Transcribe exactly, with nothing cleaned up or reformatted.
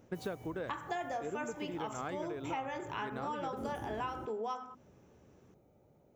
After the first week of school, parents are no longer allowed to walk